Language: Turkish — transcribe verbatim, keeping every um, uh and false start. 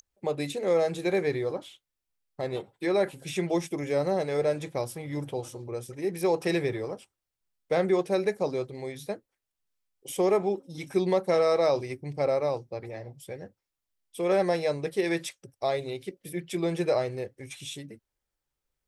yapmadığı için öğrencilere veriyorlar. Hani diyorlar ki kışın boş duracağına hani öğrenci kalsın, yurt olsun burası diye. Bize oteli veriyorlar. Ben bir otelde kalıyordum o yüzden. Sonra bu yıkılma kararı aldı. Yıkım kararı aldılar yani bu sene. Sonra hemen yanındaki eve çıktık aynı ekip. Biz üç yıl önce de aynı üç kişiydik.